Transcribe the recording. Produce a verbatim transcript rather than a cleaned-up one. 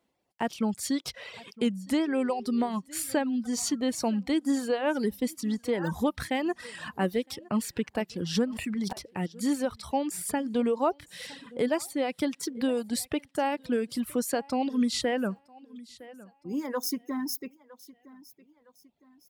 Atlantique. Et dès le lendemain, samedi six décembre, dès dix heures, les festivités elles reprennent avec un spectacle jeune public à dix heures trente, salle de l'Europe. Et là, c'est à quel type de, de spectacle qu'il faut s'attendre, Michel ? Oui, alors c'est un spectacle.